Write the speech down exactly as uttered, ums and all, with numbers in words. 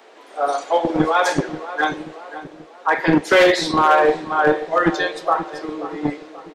uh, whole new avenue. And I can trace my, my origins back to the